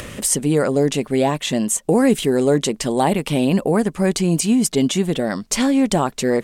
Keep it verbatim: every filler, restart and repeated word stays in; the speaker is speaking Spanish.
severe allergic reactions, or if you're allergic to lidocaine or the proteins used in Juvederm. Tell your doctor if